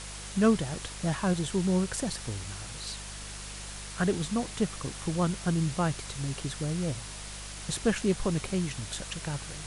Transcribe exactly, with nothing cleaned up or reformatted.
No doubt their houses were more accessible than ours, and it was not difficult for one uninvited to make his way in, especially upon occasion of such a gathering.